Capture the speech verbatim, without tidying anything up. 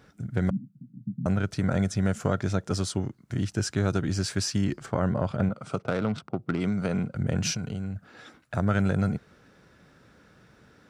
Wenn man andere Themen eingeht, Sie haben ja vorher gesagt, also so wie ich das gehört habe, ist es für Sie vor allem auch ein Verteilungsproblem, wenn Menschen in ärmeren Ländern